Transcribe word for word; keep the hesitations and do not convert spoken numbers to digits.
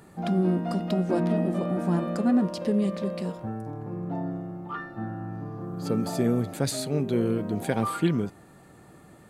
On, quand on voit, on voit, on voit quand même un petit peu mieux avec le cœur. C'est une façon de, de me faire un film.